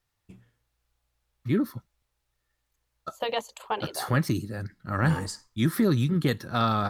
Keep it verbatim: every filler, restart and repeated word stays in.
Beautiful. So I guess a twenty. A then. twenty then. All right. Nice. You feel you can get uh